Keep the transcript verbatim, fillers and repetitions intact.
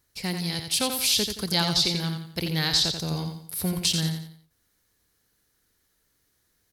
dýchania, čo všetko ďalšie nám prináša to funkčné.